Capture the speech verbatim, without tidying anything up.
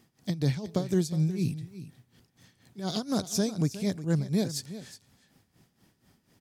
and to help others in need. Now, I'm not saying we can't reminisce.